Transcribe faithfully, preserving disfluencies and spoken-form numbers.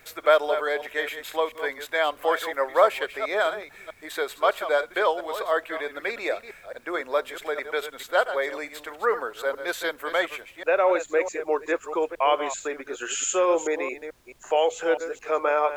The battle over education slowed things down, forcing a rush at the end. He says much of that bill was argued in the media, and doing legislative business that way leads to rumors and misinformation. That always makes it more difficult, obviously, because there's so many falsehoods that come out.